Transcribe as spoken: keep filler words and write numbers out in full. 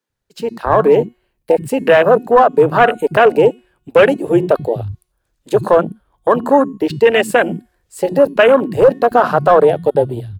ᱠᱤᱪᱷᱤ ᱴᱷᱟᱶ ᱨᱮ ᱴᱮᱠᱥᱤ ᱰᱨᱟइᱵᱷᱟᱨ ᱠᱚᱣᱟᱜ ᱵᱮᱵᱚᱦᱟᱨ ᱮᱠᱟᱞ ᱜᱮ ᱵᱟᱹᱲᱤᱡ ᱦᱩᱭ ᱛᱟᱠᱚᱣᱟ ᱡᱚᱠᱷᱚᱱ ᱩᱱᱠᱩ ᱰᱮᱥᱴᱤᱱᱮᱥᱚᱱ ᱥᱮᱴᱮᱨ ᱛᱟᱭᱚᱢ ᱰᱷᱮᱨ ᱴᱟᱠᱟ ᱦᱟᱛᱟᱣ ᱨᱮᱭᱟᱜ ᱠᱚ ᱫᱟᱹᱵᱤᱭᱟ ᱾